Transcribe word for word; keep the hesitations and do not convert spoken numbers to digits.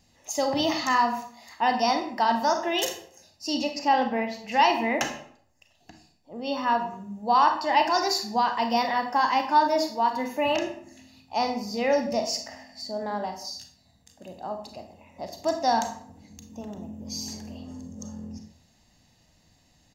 So we have, again, God Valkyrie, Siege Excalibur's driver. We have water, I call this, wa again, I call, I call this water frame, and zero disc. So now let's put it all together. Let's put the thing like this. Okay.